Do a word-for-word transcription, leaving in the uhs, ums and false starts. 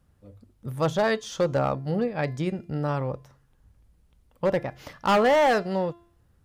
Так. Вважають, що да, ми один народ. Отаке. Але, ну...